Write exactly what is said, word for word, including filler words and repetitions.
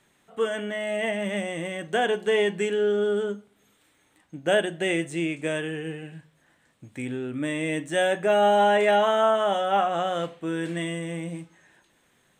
अपने दर्द दिल दर्द जिगर दिल में जगाया आपने।